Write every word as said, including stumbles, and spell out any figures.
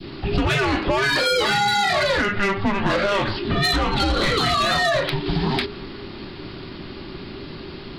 So we don't find it. In front of our house.